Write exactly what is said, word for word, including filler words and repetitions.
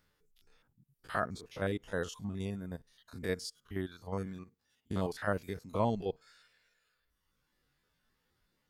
patterns of play, players coming in in a condensed period of time, and you know it's hard to get them going. But